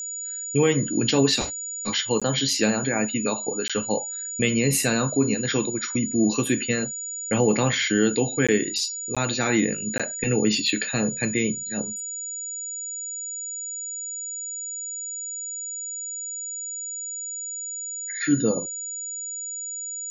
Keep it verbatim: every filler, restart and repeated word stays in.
因为你我知道我小小时候，当时《喜羊羊》这个 I P 比较火的时候，每年喜羊羊过年的时候都会出一部贺岁片，然后我当时都会拉着家里人带跟着我一起去看看电影这样子。是的，